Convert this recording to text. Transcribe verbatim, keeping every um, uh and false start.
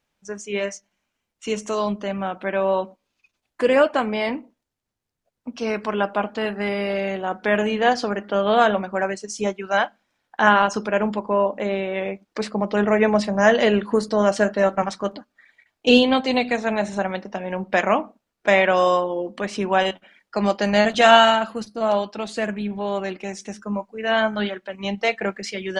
Entonces sí es, sí es todo un tema, pero creo también que por la parte de la pérdida, sobre todo, a lo mejor a veces sí ayuda a superar un poco, eh, pues como todo el rollo emocional, el justo de hacerte de otra mascota. Y no tiene que ser necesariamente también un perro, pero pues igual como tener ya justo a otro ser vivo del que estés como cuidando y al pendiente, creo que sí ayuda